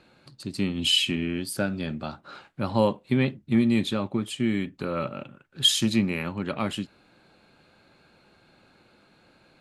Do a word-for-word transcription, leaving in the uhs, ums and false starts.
接近十三年吧。然后因为因为你也知道，过去的十几年或者二十。